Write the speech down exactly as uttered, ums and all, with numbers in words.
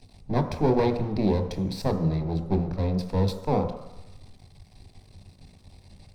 Not to awaken deer too suddenly was Gwynplaine's first thought.